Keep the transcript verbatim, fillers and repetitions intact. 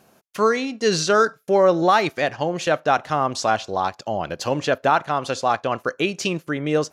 free dessert for life at homechef dot com slash locked on. That's homechef dot com slash locked on for eighteen free meals